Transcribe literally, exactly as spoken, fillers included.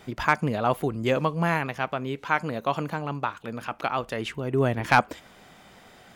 มีภาคเหนือเราฝุ่นเยอะมากๆนะครับตอนนี้ภาคเหนือก็ค่อนข้างลำบากเลยนะครับก็เอาใจช่วยด้วยนะครับ